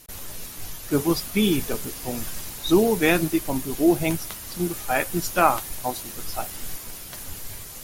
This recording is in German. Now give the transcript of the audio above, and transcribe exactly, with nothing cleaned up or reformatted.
Gewusst wie, Doppelpunkt, so werden Sie vom Bürohengst zum gefeierten Star, Ausrufezeichen.